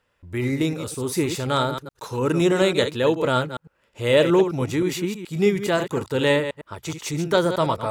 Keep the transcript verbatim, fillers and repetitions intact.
Building असोसिएशनांत खर निर्णय घेतल्या उपरांत हेर लोक म्हजेविशीं कितें विचार करतले हाची चिंता जाता म्हाका.